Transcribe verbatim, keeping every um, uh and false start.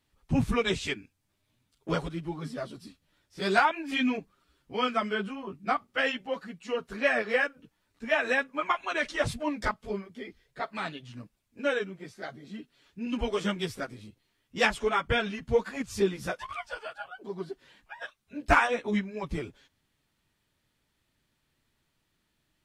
pour flonner chaîne. Ouais, côté hypocrisie a sorti. C'est là, me dit nous, on a me dit, n'a pas hypocrite très raide, très laide. Mais maintenant, qui est ce monde qui cap manage nous? Nous avons une stratégie, nous ne pouvons jamais une stratégie. Il y a ce qu'on appelle l'hypocrite, c'est l'isa. Oui, monter.